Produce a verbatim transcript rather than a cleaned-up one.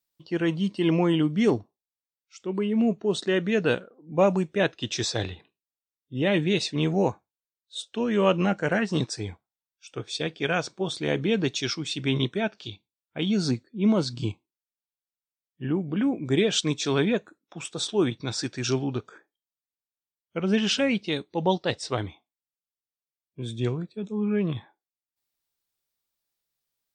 Родитель мой любил, чтобы ему после обеда бабы пятки чесали. Я весь в него, с тою, однако, разницей, что всякий раз после обеда чешу себе не пятки, а язык и мозги. Люблю, грешный человек, пустословить на сытый желудок. Разрешаете поболтать с вами? Сделайте одолжение.